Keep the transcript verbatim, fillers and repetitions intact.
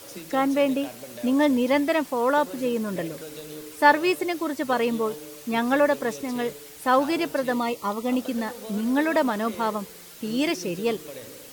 ക്കാൻ വേണ്ടി നിങ്ങൾ നിരന്തരം ഫോളോ അപ്പ് ചെയ്യുന്നുണ്ടല്ലോ. സർവീസിനെ കുറിച്ച് പറയുമ്പോൾ ഞങ്ങളുടെ പ്രശ്നങ്ങൾ സൗകര്യപ്രദമായി അവഗണിക്കുന്ന നിങ്ങളുടെ മനോഭാവം തീരെ ശരിയല്ല.